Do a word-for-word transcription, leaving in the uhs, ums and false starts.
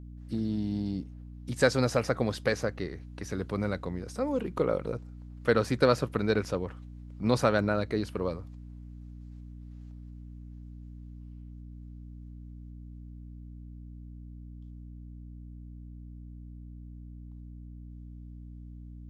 Y, y se hace una salsa como espesa que, que se le pone en la comida. Está muy rico, la verdad. Pero sí te va a sorprender el sabor. No sabe a nada que hayas probado.